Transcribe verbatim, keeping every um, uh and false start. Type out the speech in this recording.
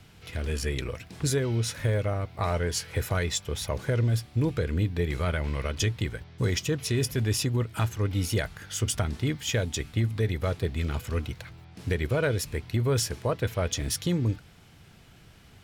ale zeilor. Zeus, Hera, Ares, Hephaistos sau Hermes nu permit derivarea unor adjective. O excepție este, desigur, afrodiziac, substantiv și adjectiv derivate din Afrodita. Derivarea respectivă se poate face, în schimb,